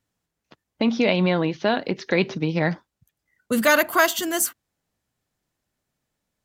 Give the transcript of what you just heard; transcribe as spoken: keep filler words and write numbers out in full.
Thank you, Amy and Lisa. It's great to be here. We've got a question this